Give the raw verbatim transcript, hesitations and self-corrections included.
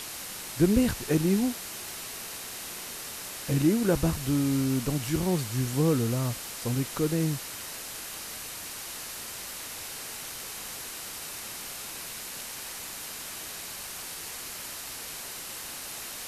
De merde, elle est où? Elle est où la barre de d'endurance du vol là? Sans déconner.